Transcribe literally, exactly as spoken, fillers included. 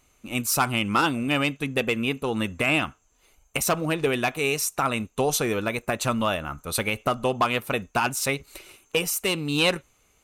en San Germán, un evento independiente donde, damn, esa mujer de verdad que es talentosa y de verdad que está echando adelante. O sea que estas dos van a enfrentarse este miércoles